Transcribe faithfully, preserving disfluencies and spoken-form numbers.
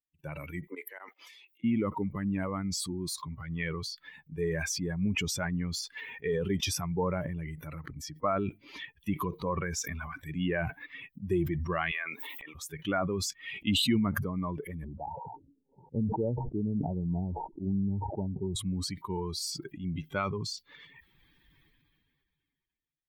guitarra rítmica y lo acompañaban sus compañeros de hacía muchos años, eh, Richie Sambora en la guitarra principal, Tico Torres en la batería, David Bryan en los teclados y Hugh McDonald en el bajo. En Crash tienen además unos cuantos músicos invitados.